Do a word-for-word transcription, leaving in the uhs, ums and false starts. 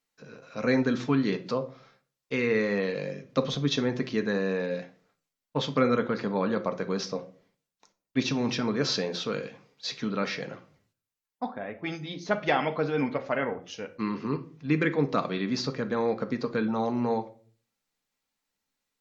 eh, rende il foglietto e dopo semplicemente chiede posso prendere quel che voglio, a parte questo. Ricevo un cenno di assenso e si chiude la scena. Ok, quindi sappiamo cosa è venuto a fare Roach. Mhm. Libri contabili, visto che abbiamo capito che il nonno